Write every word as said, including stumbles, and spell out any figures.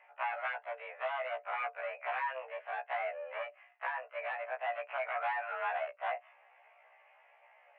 parlato di veri e propri grandi fratelli, tanti grandi fratelli che governano la rete.